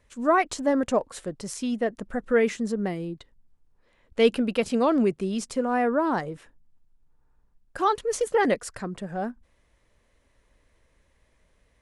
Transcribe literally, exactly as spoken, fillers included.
Write to them at Oxford to see that the preparations are made. They can be getting on with these till I arrive. Can't Missus Lennox come to her?